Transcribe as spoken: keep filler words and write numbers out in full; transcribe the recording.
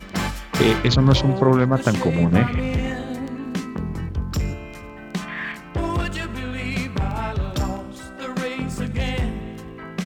Eh, eso no es un problema tan común, ¿eh?